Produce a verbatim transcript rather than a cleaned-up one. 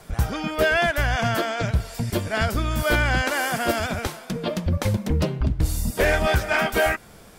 Rahuana, Rahuana.